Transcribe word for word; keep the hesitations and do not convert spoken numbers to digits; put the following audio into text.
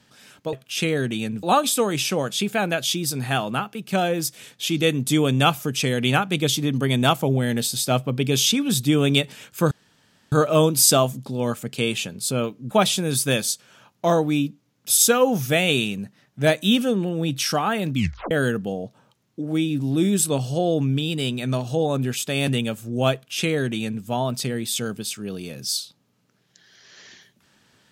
But Charity, and long story short, she found out she's in hell, not because she didn't do enough for Charity, not because she didn't bring enough awareness to stuff, but because she was doing it for her own self-glorification. So the question is this: are we so vain that even when we try and be charitable, we lose the whole meaning and the whole understanding of what charity and voluntary service really is?